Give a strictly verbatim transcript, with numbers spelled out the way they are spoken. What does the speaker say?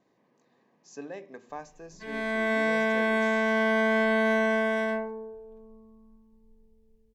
Select the fastest way to Eunos Terrace.